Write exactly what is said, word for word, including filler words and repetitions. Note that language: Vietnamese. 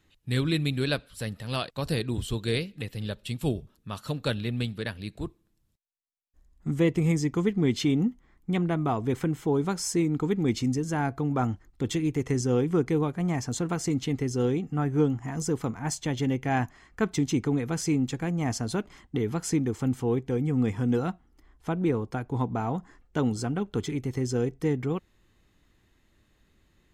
Nếu liên minh đối lập giành thắng lợi có thể đủ số ghế để thành lập chính phủ mà không cần liên minh với đảng Likud. Về tình hình dịch covid mười chín, nhằm đảm bảo việc phân phối vaccine covid mười chín diễn ra công bằng, Tổ chức Y tế Thế giới vừa kêu gọi các nhà sản xuất vaccine trên thế giới noi gương hãng dược phẩm AstraZeneca cấp chứng chỉ công nghệ vaccine cho các nhà sản xuất để vaccine được phân phối tới nhiều người hơn nữa. Phát biểu tại cuộc họp báo, Tổng Giám đốc Tổ chức Y tế Thế giới Tedros